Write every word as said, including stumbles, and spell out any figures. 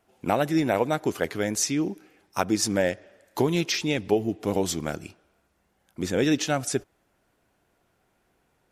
naladili na rovnakú frekvenciu, aby sme konečne Bohu porozumeli. Aby sme vedeli, čo nám chce.